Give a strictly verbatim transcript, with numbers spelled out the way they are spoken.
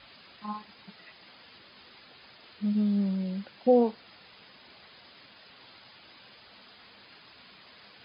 あ、うーん、こう